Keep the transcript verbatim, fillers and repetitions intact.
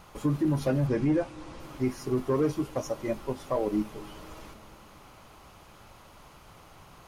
En los últimos años de vida disfrutó de sus pasatiempos favoritos.